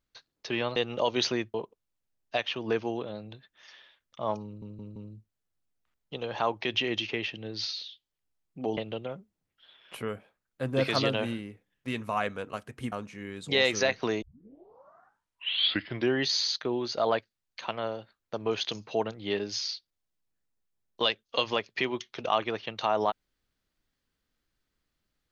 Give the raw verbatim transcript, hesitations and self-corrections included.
to be honest. And obviously the actual level and um you know how good your education is will end on it. True. And then kind of you know, the the environment, like the people around you is also... Yeah, exactly. Secondary schools are like kind of the most important years, like of like people could argue like your entire life.